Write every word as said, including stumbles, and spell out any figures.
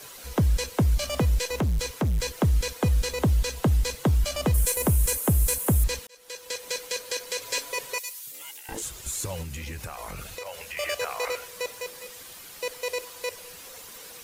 Som digital. Som digital.